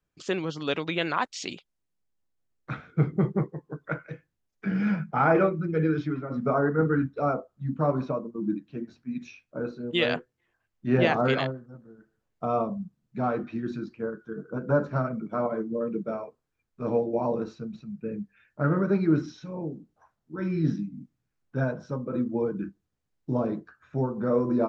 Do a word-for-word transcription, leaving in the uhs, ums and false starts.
Nixon was literally a Nazi. Right. I don't think I knew that she was Nazi, but I remember uh, you probably saw the movie The King's Speech, I assume. Yeah. Right? Yeah, yeah, I, I remember um, Guy Pearce's character. That, that's kind of how I learned about the whole Wallace Simpson thing. I remember thinking it was so crazy that somebody would like forego the